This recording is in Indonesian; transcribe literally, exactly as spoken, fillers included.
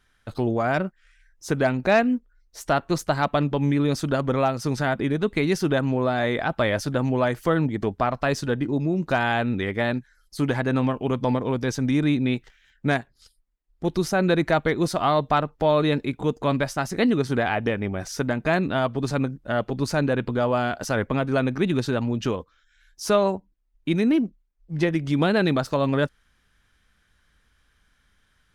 keluar. Sedangkan status tahapan pemilu yang sudah berlangsung saat ini tuh kayaknya sudah mulai apa ya, sudah mulai firm gitu. Partai sudah diumumkan, ya kan? Sudah ada nomor urut nomor urutnya sendiri nih. Nah, putusan dari K P U soal parpol yang ikut kontestasi kan juga sudah ada nih, Mas. Sedangkan uh, putusan uh, putusan dari pegawai sorry pengadilan negeri juga sudah muncul. So ini nih jadi gimana nih, Mas, kalau ngelihat